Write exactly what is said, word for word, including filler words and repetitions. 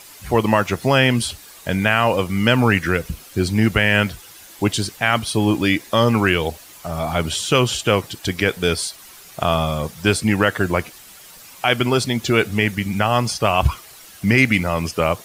for the March of Flames, and now of Memory Drip, his new band, which is absolutely unreal. Uh, I was so stoked to get this uh, this new record. Like, I've been listening to it maybe nonstop, maybe nonstop